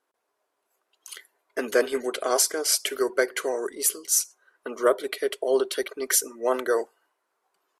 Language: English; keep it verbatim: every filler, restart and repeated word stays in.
And then he would ask us to go back to our easels and replicate all the techniques in one go.